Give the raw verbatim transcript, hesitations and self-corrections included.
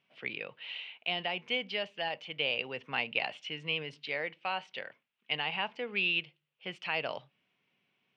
for you. And I did just that today with my guest. His name is Jared Foster, and I have to read his title